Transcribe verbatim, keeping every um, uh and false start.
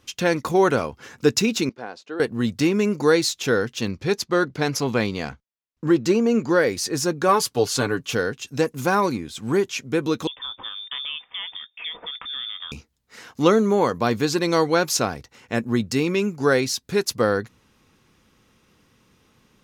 Tancordo, the teaching pastor at Redeeming Grace Church in Pittsburgh, Pennsylvania. Redeeming Grace is a gospel-centered church that values rich biblical. Learn more by visiting our website at redeeming grace pittsburgh